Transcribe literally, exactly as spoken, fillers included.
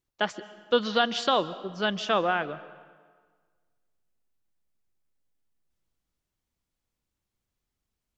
Tá se- Todos os anos sobe, todos os anos sobe a água.